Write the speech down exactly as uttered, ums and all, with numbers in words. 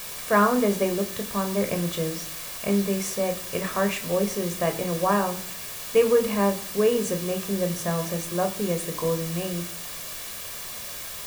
frowned as they looked upon their images, and they said in harsh voices that in a while they would have ways of making themselves as lovely as the Golden Maid.